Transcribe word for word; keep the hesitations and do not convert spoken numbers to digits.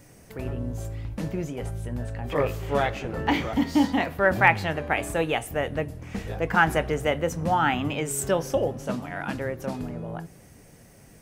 ratings enthusiasts in this country. For a fraction of the price. For a fraction of the price. So yes, the, the, yeah. the concept is that this wine is still sold somewhere under its own label.